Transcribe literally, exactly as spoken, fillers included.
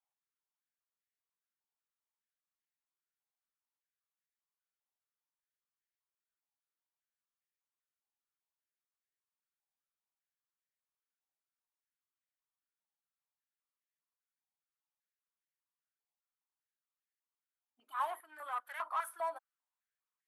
انت عارف ان الاتراك اصلا